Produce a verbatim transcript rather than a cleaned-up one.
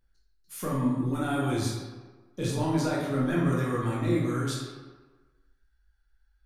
From when I was, as long as I can remember, they were my neighbors.